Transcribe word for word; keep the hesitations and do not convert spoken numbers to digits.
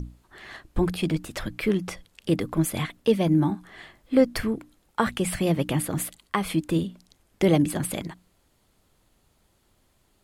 ponctué de titres cultes et de concerts événements, le tout orchestré avec un sens affûté de la mise en scène.